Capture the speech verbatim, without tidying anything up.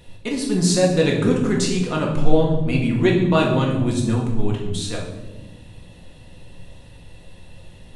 It has been said that a good critique on a poem may be written by one who is no poet himself.